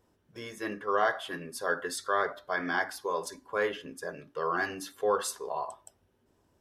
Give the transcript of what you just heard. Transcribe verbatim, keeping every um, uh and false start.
These interactions are described by Maxwell's equations and Lorentz force law.